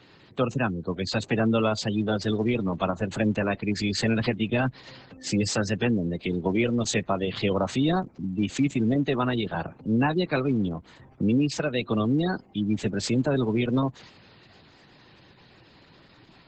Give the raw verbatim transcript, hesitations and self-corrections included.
Cerámico, que está esperando las ayudas del gobierno para hacer frente a la crisis energética, si estas dependen de que el gobierno sepa de geografía, difícilmente van a llegar. Nadia Calviño, ministra de Economía y vicepresidenta del gobierno,